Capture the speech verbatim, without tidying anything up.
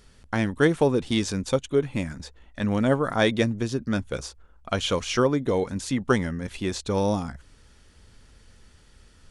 I am grateful that he is in such good hands, and whenever I again visit Memphis, I shall surely go and see Brigham if he is still alive.